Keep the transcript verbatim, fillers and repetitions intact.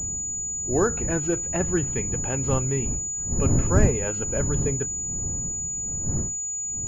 Work as if everything depends on me, but pray as if everything depends